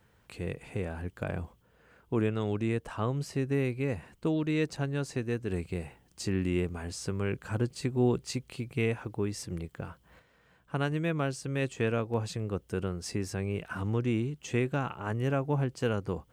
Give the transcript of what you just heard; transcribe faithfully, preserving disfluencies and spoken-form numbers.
어떻게 해야 할까요? 우리는 우리의 다음 세대에게 또 우리의 자녀 세대들에게 진리의 말씀을 가르치고 지키게 하고 있습니까? 하나님의 말씀에 죄라고 하신 것들은 세상이 아무리 죄가 아니라고 할지라도